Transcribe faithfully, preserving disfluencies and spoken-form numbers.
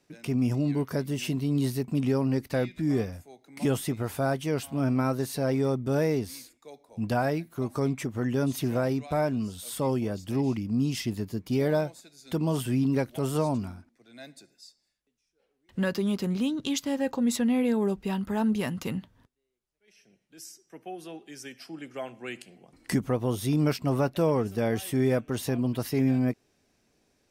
Kemi humbur katëqind e njëzet milion hektar pyje. Kjo sipërfaqe është më e madhe se ajo e B E-s. Ndaj, kërkojmë që përlëndë si vaj i palmës, soja, druri, mishi dhe të tjera të mos vinë nga këto zona. Në të njëjtën linjë ishte edhe Komisioneri Evropian për Ambientin. Ky propozim është novator dhe arsyeja pse mund të themi me